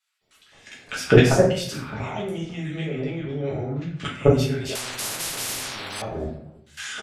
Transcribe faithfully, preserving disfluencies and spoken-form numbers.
Das heißt, ich trage mir hier eine Menge Dinge rum, von denen ich gar nicht